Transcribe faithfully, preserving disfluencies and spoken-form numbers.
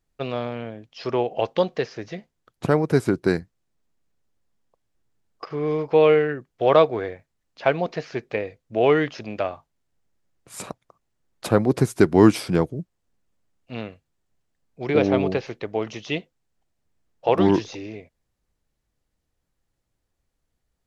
을 주로 어떤 때 쓰지? 잘못했을 때, 그걸 뭐라고 해? 잘못했을 때 뭘 준다? 사- 잘못했을 때 뭘 주냐고? 응. 우리가 오, 잘못했을 때 뭘 주지? 벌을 뭘, 주지.